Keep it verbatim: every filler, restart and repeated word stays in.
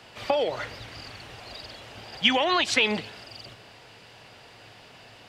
Four. You only seemed